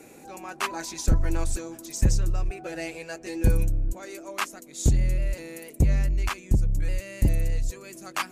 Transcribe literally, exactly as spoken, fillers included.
on my dick like she surfing on Sue. She said she love me, but ain't nothing new. Why you always talking shit? Yeah, nigga, you's a bitch. You ain't talking.